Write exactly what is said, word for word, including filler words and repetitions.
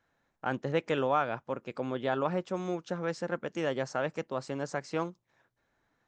antes de que lo hagas, porque como ya lo has hecho muchas veces repetidas, ya sabes que tú haciendo esa acción